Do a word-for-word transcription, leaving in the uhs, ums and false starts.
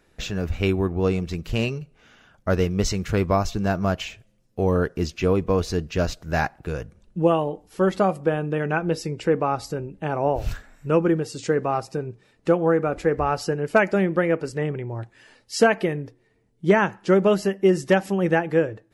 Of Hayward, Williams, and King. Are they missing Trey Boston that much, or is Joey Bosa just that good? Well, first off, Ben, they are not missing Trey Boston at all. Nobody misses Trey Boston. Don't worry about Trey Boston. In fact, don't even bring up his name anymore. Second, yeah, Joey Bosa is definitely that good.